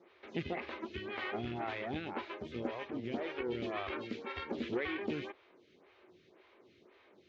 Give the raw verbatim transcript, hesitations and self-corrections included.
uh, yeah. So I hope you guys are uh, ready to